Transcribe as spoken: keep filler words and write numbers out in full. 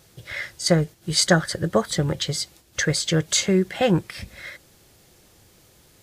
So you start at the bottom, which is twist your two pink.